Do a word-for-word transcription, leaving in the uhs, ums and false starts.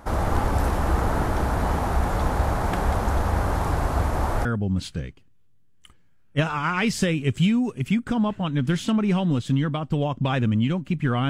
Terrible mistake. Yeah, I say if you if you come up on if there's somebody homeless and you're about to walk by them and you don't keep your eye